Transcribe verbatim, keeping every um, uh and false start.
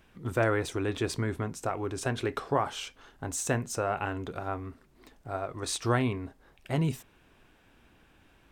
various religious movements that would essentially crush and censor and um, uh, restrain anything.